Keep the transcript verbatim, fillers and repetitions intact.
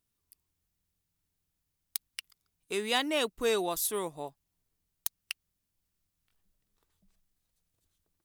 Ewia na epue wɔ soro hɔ.